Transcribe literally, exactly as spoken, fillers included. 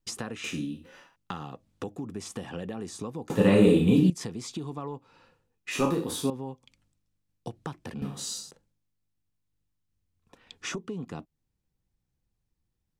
starší a pokud byste hledali slovo, které jej nejvíce vystihovalo, šlo by o slovo opatrnost. Šupinka